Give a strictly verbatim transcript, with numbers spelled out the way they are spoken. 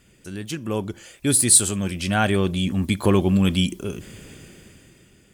Leggi il blog. Io stesso sono originario di un piccolo comune di... Uh,